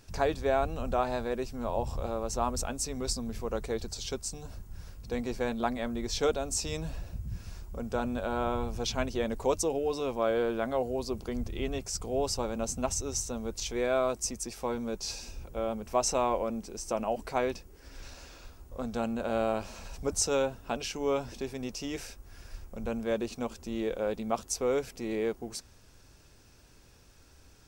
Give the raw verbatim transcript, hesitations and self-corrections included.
kalt werden und daher werde ich mir auch äh, was Warmes anziehen müssen, um mich vor der Kälte zu schützen. Ich denke, ich werde ein langärmeliges Shirt anziehen und dann äh, wahrscheinlich eher eine kurze Hose, weil lange Hose bringt eh nichts groß, weil wenn das nass ist, dann wird es schwer, zieht sich voll mit, äh, mit Wasser und ist dann auch kalt. Und dann äh, Mütze, Handschuhe definitiv. Und dann werde ich noch die, äh, die Macht zwölf, die Brooks